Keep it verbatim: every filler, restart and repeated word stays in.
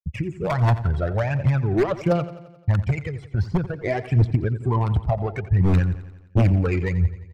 Two foreign actors, Iran and Russia, have taken specific actions to influence public opinion relating